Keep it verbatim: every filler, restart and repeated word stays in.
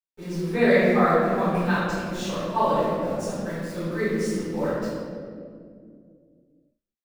It is very hard that one cannot take a short holiday without suffering so grievously for it.